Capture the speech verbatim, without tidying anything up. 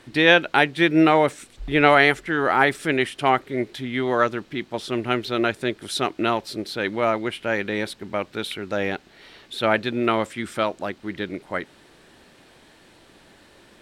did. I didn't know if, you know, after I finish talking to you or other people, sometimes then I think of something else and say, well, I wished I had asked about this or that. So I didn't know if you felt like we didn't quite.